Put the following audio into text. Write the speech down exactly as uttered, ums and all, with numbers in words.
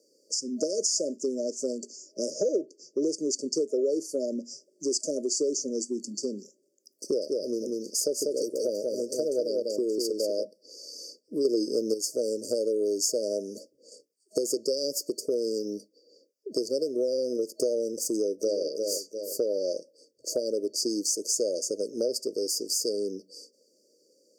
And that's something I think, I hope listeners can take away from this conversation as we continue. Yeah, yeah I mean, I mean, such a great point. I mean, kind of what I'm curious about, really, in this vein, Heather, is um, there's a dance between, there's nothing wrong with going for your goals, for trying to achieve success. I think most of us have seen